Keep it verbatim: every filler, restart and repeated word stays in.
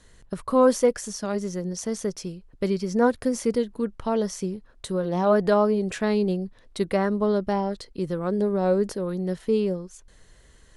Of course, exercise is a necessity, but it is not considered good policy to allow a dog in training to gambol about either on the roads or in the fields.